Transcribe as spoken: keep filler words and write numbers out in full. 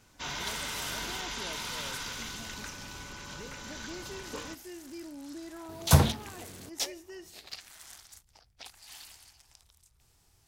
This is this is the literal plot. This is this.